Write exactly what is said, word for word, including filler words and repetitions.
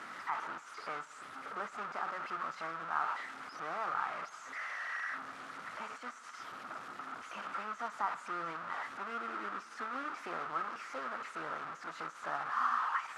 at least, is listening to other people sharing about their lives. It's just, it brings us that feeling, really, really sweet feeling, one of my favorite feelings, which is, uh,